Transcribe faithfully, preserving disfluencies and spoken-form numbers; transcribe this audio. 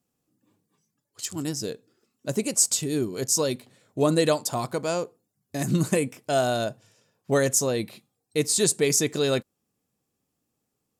Which one is it? I think it's two. It's like one they don't talk about, and like uh, where it's like it's just basically like